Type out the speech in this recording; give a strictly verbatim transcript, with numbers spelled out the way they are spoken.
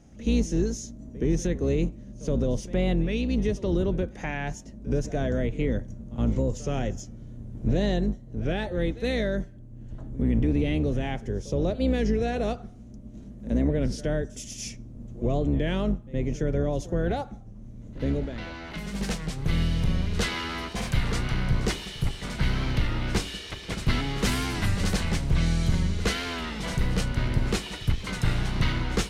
pieces, basically, so they'll span maybe just a little bit past this guy right here on both sides. Then that right there, we can do the angles after. So let me measure that up, and then we're going to start welding down, making sure they're all squared up. Bingo bang.